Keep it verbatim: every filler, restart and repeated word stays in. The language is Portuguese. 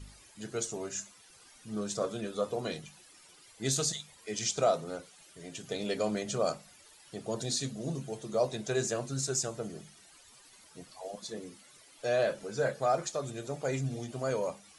de pessoas nos Estados Unidos atualmente. Isso assim, registrado, né? A gente tem legalmente lá. Enquanto em segundo, Portugal tem trezentos e sessenta mil. Então, assim... É, pois é. Claro que os Estados Unidos é um país muito maior.